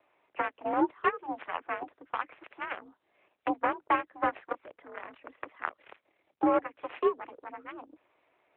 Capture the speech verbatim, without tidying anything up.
Draken then Harbinger ran to the fox's kennel and went back thus with it to Lazarus's house, in order to see what it would arise.